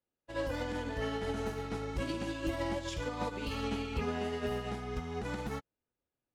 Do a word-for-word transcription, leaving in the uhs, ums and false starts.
Víječko bílé.